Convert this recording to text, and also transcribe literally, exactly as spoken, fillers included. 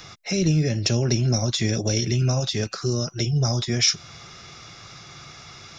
黑鳞远轴鳞毛蕨为鳞毛蕨科鳞毛蕨属。